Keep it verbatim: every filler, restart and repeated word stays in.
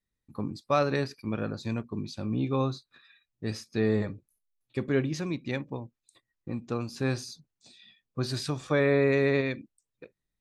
con mis padres, que me relaciono con mis amigos, este, que priorizo mi tiempo. Entonces, pues eso fue